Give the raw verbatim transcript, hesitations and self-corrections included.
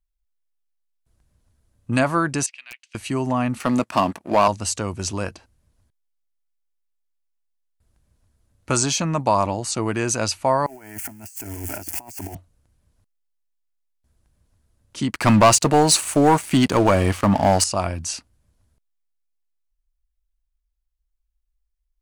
Never disconnect the fuel line from the pump while the stove is lit. Position the bottle so it is as far away from the stove as possible. Keep combustibles four feet away from all sides.